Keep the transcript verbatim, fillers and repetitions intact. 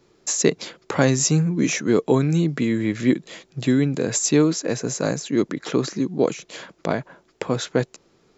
said pricing, which will only be reviewed during the sales exercise, will be closely watched by prospective